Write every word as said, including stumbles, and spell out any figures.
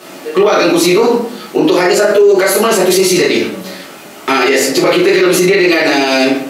keluarkan kursi tu untuk hanya satu customer, satu sesi tadi. Ah, yes, cuba kita kena bersedia dengan uh,